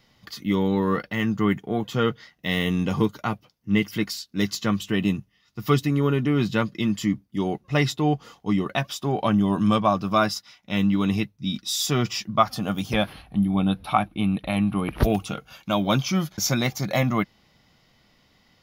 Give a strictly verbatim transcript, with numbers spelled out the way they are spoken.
your Android Auto and hook up Netflix. Let's jump straight in. The first thing you want to do is jump into your Play Store or your App Store on your mobile device, and you want to hit the search button over here, and you want to type in Android Auto. Now, once you've selected Android,